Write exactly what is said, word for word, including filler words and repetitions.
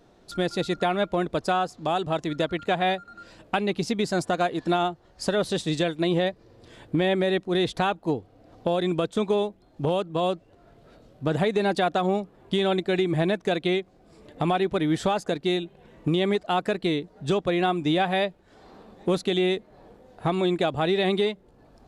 इसमें से सत्तानवे पॉइंट पचास बाल भारती विद्यापीठ का है। अन्य किसी भी संस्था का इतना सर्वश्रेष्ठ रिजल्ट नहीं है। मैं मेरे पूरे स्टाफ को और इन बच्चों को बहुत बहुत बधाई देना चाहता हूं कि इन्होंने कड़ी मेहनत करके हमारे ऊपर विश्वास करके नियमित आकर के जो परिणाम दिया है उसके लिए हम इनके आभारी रहेंगे।